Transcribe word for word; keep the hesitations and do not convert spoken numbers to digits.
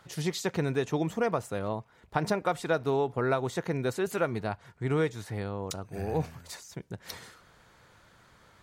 주식 시작했는데 조금 손해봤어요. 반찬값이라도 벌라고 시작했는데 쓸쓸합니다. 위로해주세요 라고 하셨습니다.